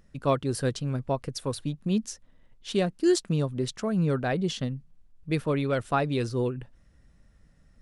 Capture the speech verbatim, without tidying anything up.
I caught you searching my pockets for sweetmeats. She accused me of destroying your digestion before you were five years old.